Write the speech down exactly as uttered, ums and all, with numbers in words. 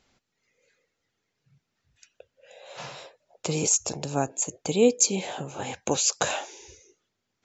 триста двадцать третий выпуск